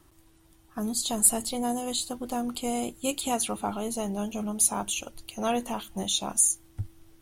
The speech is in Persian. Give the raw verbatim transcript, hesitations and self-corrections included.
هنوز چند سطری ننوشته بودم که یکی از رفقای زندان جلوم سبز شد. کنار تخت نشست.